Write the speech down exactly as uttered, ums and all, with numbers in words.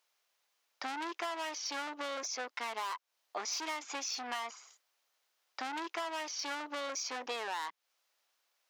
富川消防署からお知らせします。富川消防署では、